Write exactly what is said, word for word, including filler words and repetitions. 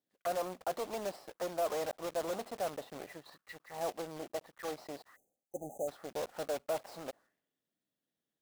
and um, I didn't mean this in that way, with a limited ambition, which was to, to help women make better choices for themselves for, the, for their births and